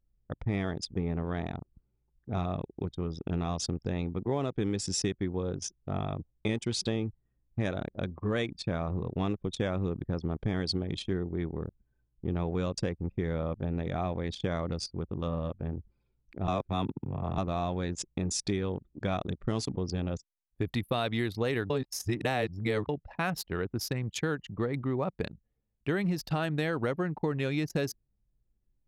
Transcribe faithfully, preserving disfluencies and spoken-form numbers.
our parents being around, uh, which was an awesome thing. But growing up in Mississippi was uh, interesting. Had a, a great childhood, wonderful childhood, because my parents made sure we were, you know, well taken care of, and they always showered us with love, and uh, my mother always instilled godly principles in us. fifty-five years later, Dad's a pastor at the same church Greg grew up in. During his time there, Reverend Cornelius has